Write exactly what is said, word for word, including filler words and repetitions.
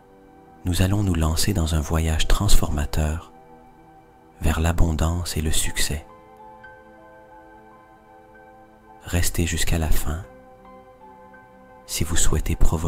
nous allons nous lancer dans un voyage transformateur vers l'abondance et le succès. Restez jusqu'à la fin si vous souhaitez provoquer